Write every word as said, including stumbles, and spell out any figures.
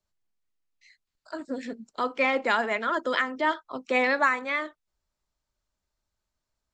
Ok, trời ơi, bạn nói là tôi ăn chứ. Ok, bye bye nha.